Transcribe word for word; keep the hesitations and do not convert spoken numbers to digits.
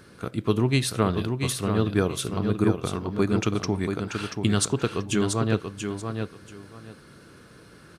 I po drugiej stronie, po drugiej stronie odbiorcy mamy grupę albo pojedynczego człowieka i na skutek oddziaływania